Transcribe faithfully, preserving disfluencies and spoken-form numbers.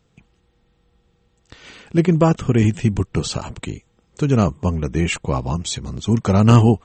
लेकिन बात हो रही थी भुट्टो साहब की, तो जनाब बांग्लादेश को आवाम से मंजूर कराना हो